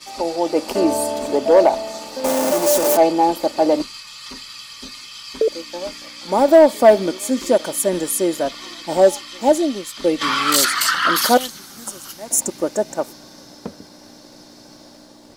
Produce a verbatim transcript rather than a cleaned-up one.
who hold the keys to the dollar. Minister of Finance, the Parliament. Mother of five, Matricia Kasende, says that her husband hasn't been sprayed in years and currently uses nets to protect her